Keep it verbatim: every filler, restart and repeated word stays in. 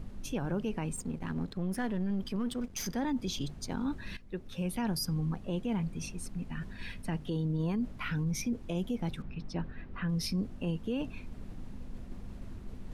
뜻이 여러 개가 있습니다. 뭐 동사로는 기본적으로 주다란 뜻이 있죠. 그리고 개사로서 뭐, 뭐 에게란 뜻이 있습니다. 자, 게이니엔 당신에게가 좋겠죠. 당신에게